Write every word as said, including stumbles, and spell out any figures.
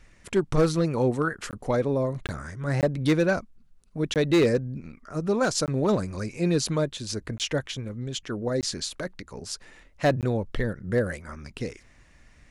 After puzzling over it for quite a long time, I had to give it up, which I did, the less unwillingly, inasmuch as the construction of Mister Weiss's spectacles had no apparent bearing on the case.